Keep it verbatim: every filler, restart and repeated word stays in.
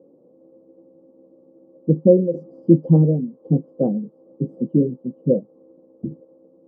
The famous Sitaram textile is situated here.